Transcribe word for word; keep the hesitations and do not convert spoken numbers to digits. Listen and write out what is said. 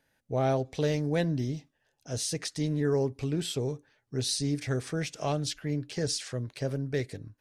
While playing Wendy, a sixteen-year-old Peluso received her first on-screen kiss from Kevin Bacon.